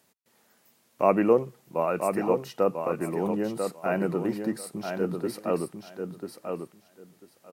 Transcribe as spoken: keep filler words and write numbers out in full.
Babylon war als Babylon, die Hauptstadt Babyloniens eine der wichtigsten Städte des Alten.